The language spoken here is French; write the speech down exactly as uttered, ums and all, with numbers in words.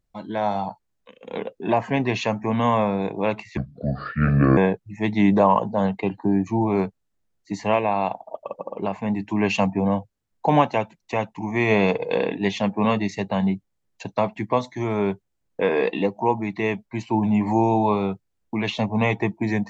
la, la fin des championnats euh, voilà, qui se profile, euh, je veux dire, dans, dans quelques jours, euh, ce sera la, la fin de tous les championnats. Comment tu as, tu as trouvé euh, euh, les championnats de cette année? Tu, t'as- tu penses que euh, les clubs étaient plus au niveau, euh, où les championnats étaient plus